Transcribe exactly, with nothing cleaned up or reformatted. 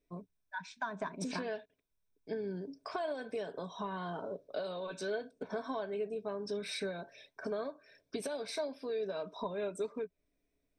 大师大讲一下。就是嗯，快乐点的话，呃，我觉得很好玩的一个地方就是，可能比较有胜负欲的朋友就会